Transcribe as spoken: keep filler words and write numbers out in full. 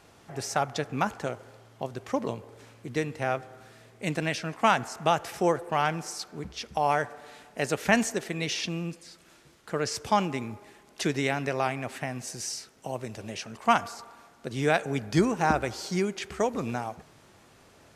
the subject matter of the problem. We didn't have international crimes, but for crimes which are, as offense definitions, corresponding to the underlying offenses of international crimes. But you ha- we do have a huge problem now.